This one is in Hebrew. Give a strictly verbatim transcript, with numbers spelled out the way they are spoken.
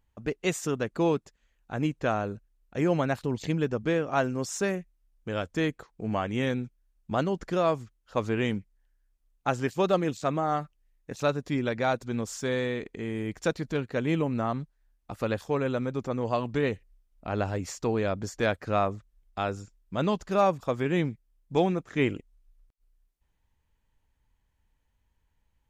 בעשר דקות. אני טל. היום אנחנו הולכים לדבר על נושא מרתק ומעניין, מנות קרב, חברים. אז לכבוד המלחמה החלטתי לגעת בנושא אה, קצת יותר קליל אמנם, אבל יכול ללמד אותנו הרבה על ההיסטוריה בשדה הקרב. אז מנות קרב, חברים, בואו נתחיל.